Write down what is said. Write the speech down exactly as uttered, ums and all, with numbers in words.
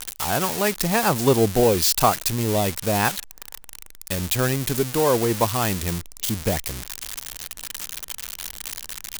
I don't like to have little boys talk to me like that." And turning to the doorway behind him, he beckoned.